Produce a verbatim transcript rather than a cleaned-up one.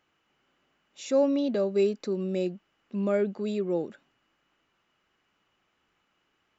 show me the way to May Mergui Road